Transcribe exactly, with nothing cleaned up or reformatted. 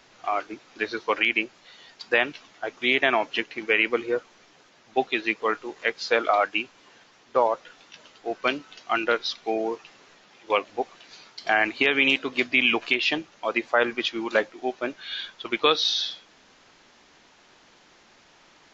R D. This is for reading. Then I create an object variable here. Book is equal to X L R D dot open underscore workbook, and here we need to give the location or the file which we would like to open. So because